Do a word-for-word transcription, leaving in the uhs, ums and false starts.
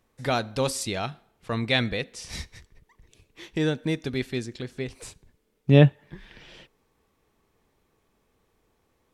got Dossia from Gambit, you don't need to be physically fit. Yeah.